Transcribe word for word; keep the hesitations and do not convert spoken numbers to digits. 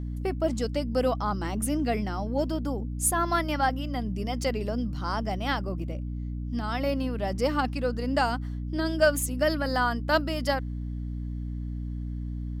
Paper ಜೊತೆಗ್ ಬರೋ ಆ ಮ್ಯಾಗಜೀನ್‌ಗಳ್ನ ಓದೋದು ಸಾಮಾನ್ಯವಾಗಿ ನನ್ ದಿನಚರಿಲೊಂದ್ ಭಾಗನೇ ಆಗೋಗಿದೆ. ನಾಳೆ ನೀವ್ ರಜೆ ಹಾಕಿರೋದ್ರಿಂದ ನಂಗವ್ ಸಿಗಲ್ವಲ ಅಂತ ಬೇಜಾರು.